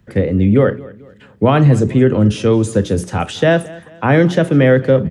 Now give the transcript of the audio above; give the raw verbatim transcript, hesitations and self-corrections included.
in New York. Ron has appeared on shows such as Top Chef, Iron Chef America,